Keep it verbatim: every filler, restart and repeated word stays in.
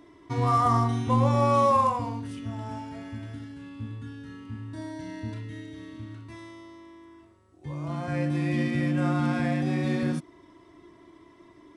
One more try. Why did I